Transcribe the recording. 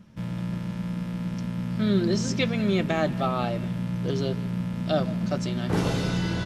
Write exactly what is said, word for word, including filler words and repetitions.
Hmm, this is giving me a bad vibe. There's a... oh, cutscene actually.